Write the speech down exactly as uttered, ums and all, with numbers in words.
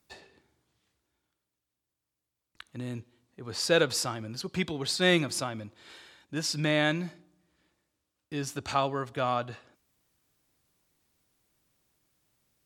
And then it was said of Simon, this is what people were saying of Simon, this man is the power of God